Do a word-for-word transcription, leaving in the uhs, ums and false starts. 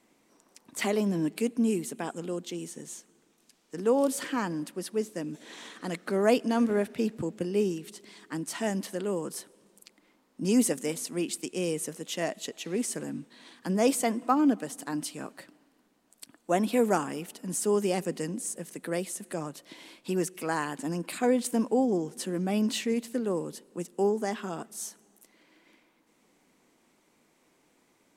telling them the good news about the Lord Jesus. The Lord's hand was with them, and a great number of people believed and turned to the Lord. News of this reached the ears of the church at Jerusalem, and they sent Barnabas to Antioch. When he arrived and saw the evidence of the grace of God, he was glad and encouraged them all to remain true to the Lord with all their hearts.